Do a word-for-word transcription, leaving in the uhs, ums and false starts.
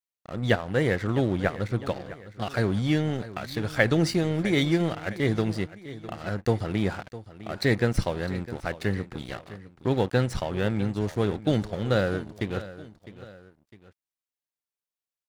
啊，养的也是鹿，养的是狗啊，还有鹰啊，这个海东青、猎鹰啊，这些东西啊都很厉害啊，这跟草原民族还真是不一样。如果跟草原民族说有共同的这个这个。